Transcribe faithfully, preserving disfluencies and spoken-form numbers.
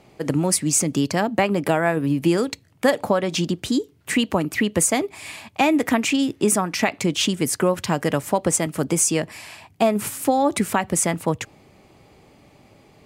The most recent data, Bank Negara revealed third quarter G D P, three point three percent, and the country is on track to achieve its growth target of four percent for this year and four to five percent for